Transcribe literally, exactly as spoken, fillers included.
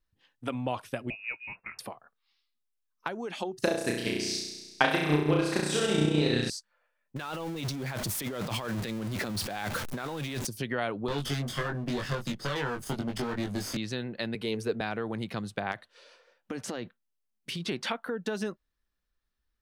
the muck that we know thus far. I would hope that's the case. I think what is concerning me is not only do you have to figure out the Harden thing when he comes back, not only do you have to figure out will James Harden be a healthy player for the majority of the season and the games that matter when he comes back, but it's like P J Tucker doesn't